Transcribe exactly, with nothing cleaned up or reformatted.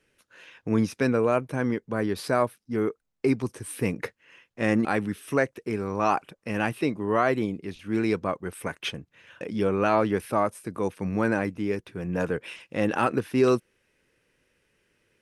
And when you spend a lot of time y- by yourself, you're able to think. And I reflect a lot. And I think writing is really about reflection. You allow your thoughts to go from one idea to another. And out in the field,